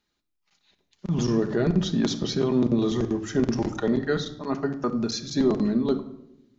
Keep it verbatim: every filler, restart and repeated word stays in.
Els huracans, i especialment les erupcions volcàniques, han afectat decisivament l'economia.